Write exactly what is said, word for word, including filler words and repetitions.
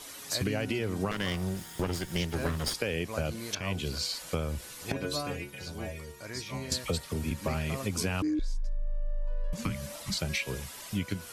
So the idea of running, what does it mean to run a state? That changes the head of state in a way it's supposed to lead by example, essentially. You could